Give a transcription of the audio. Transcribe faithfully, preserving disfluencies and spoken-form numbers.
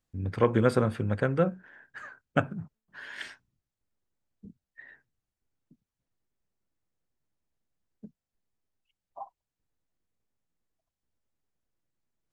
متربي مثلا في المكان ده.